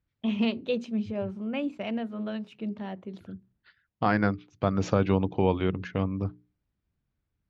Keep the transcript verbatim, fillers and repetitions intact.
Geçmiş olsun. Neyse en azından üç gün tatilsin. Aynen. Ben de sadece onu kovalıyorum şu anda.